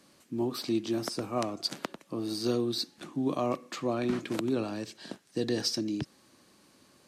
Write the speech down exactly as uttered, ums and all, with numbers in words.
Mostly just the hearts of those who are trying to realize their destinies.